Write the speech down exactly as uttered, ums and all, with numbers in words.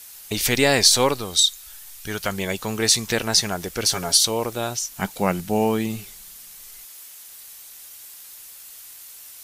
Hay feria de sordos, pero también hay Congreso Internacional de Personas Sordas, a cual voy.